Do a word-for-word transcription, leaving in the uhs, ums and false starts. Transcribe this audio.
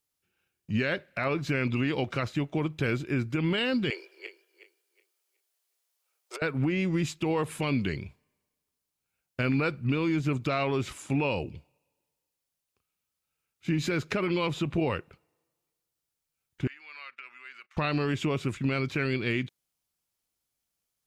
Yet, Alexandria Ocasio-Cortez is demanding that we restore funding and let millions of dollars flow. She says cutting off support to U N R W A, the primary source of humanitarian aid,